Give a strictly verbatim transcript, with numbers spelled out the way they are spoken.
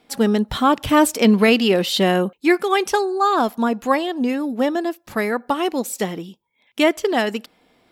Women podcast and radio show, you're going to love my brand new Women of Prayer Bible study. Get to know the